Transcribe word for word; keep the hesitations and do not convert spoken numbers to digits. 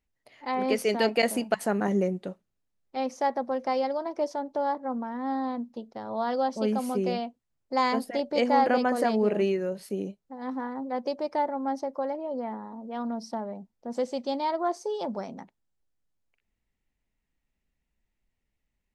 porque siento que así Exacto. pasa más lento. Exacto, porque hay algunas que son todas románticas o algo así Hoy como sí. que las Entonces es un típicas de romance colegio. aburrido, sí. Ajá, la típica romance de colegio ya, ya uno sabe. Entonces, si tiene algo así, es buena.